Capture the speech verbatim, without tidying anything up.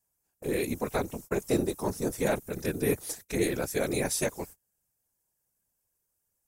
eh, y por tanto pretende concienciar, pretende que la ciudadanía sea consciente